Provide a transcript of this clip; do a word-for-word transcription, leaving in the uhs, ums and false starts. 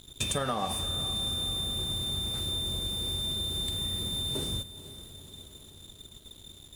Turn off.